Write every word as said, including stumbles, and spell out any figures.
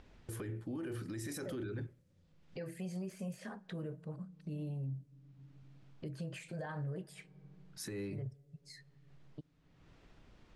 Foi pura? Licenciatura, né? Eu fiz licenciatura porque eu tinha que estudar à noite. Sei.